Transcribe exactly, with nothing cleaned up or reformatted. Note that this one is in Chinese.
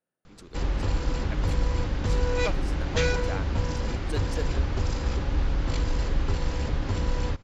民主的统治还不清楚，到底是哪个国家真正的